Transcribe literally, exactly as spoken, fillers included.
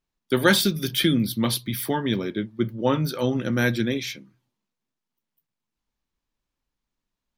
The rest of the tunes must be formulated with one's own imagination.